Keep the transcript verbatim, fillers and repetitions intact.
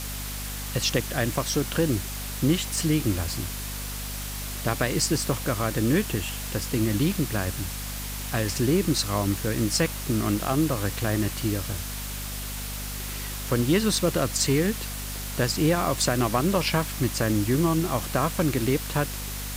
Es steckt einfach so drin. Nichts liegen lassen. Dabei ist es doch gerade nötig, dass Dinge liegen bleiben. Als Lebensraum für Insekten und andere kleine Tiere. Von Jesus wird erzählt, dass er auf seiner Wanderschaft mit seinen Jüngern auch davon gelebt hat,